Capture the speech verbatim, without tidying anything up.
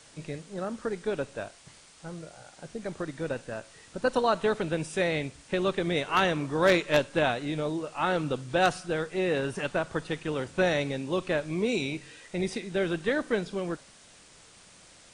thinking, you know, I'm pretty good at that. I'm, I think I'm pretty good at that. But that's a lot different than saying, hey, look at me, I am great at that. You know, I am the best there is at that particular thing, and look at me. And you see, there's a difference when we're